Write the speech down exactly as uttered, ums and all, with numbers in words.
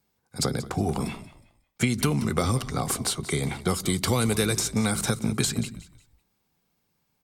an seine Poren. Wie dumm, überhaupt laufen zu gehen. Doch die Träume der letzten Nacht hatten bis in die...